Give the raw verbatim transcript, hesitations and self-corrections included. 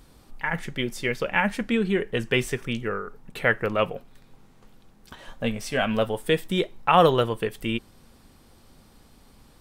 attributes here. So attribute here is basically your character level. Like you can see here, I'm level fifty out of level fifty.